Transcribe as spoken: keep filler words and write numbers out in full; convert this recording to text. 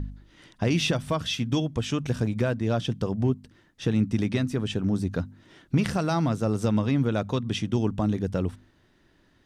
האיש שהפך שידור פשוט לחגיגה אדירה של תרבות, של אינטליגנציה ושל מוזיקה. מי חלם אז על זמרים ולהקות בשידור אולפן ליגת האלופות?